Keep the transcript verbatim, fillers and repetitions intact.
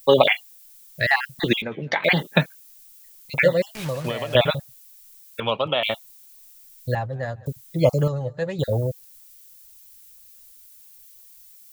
tôi bạn đấy à, cái gì nó cũng cãi mười vấn đề đó, một vấn đề là bây giờ bây giờ tôi đưa một cái ví dụ